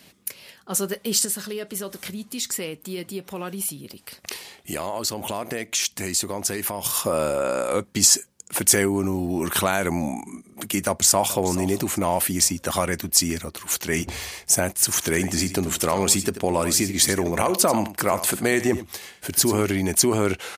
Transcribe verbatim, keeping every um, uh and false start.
Also ist das ein bisschen etwas, was ihr kritisch seht, die, die Polarisierung? Ja, also am Klartext heisst ja ganz einfach äh, etwas erzählen und erklären. Es gibt aber Sachen, die ich nicht auf eine A vier Seite reduzieren kann. Oder auf drei Sätze auf der einen Seite und auf der anderen Seite. Die Polarisierung ist sehr unterhaltsam, gerade für die Medien, für die Zuhörerinnen und Zuhörer.